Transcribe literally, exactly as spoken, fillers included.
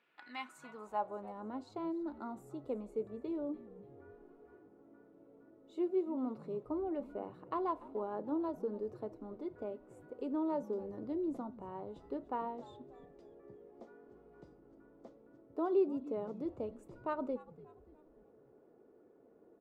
Merci de vous abonner à ma chaîne ainsi qu'aimer cette vidéo. Je vais vous montrer comment le faire à la fois dans la zone de traitement de texte et dans la zone de mise en page de page. Dans l'éditeur de texte par défaut.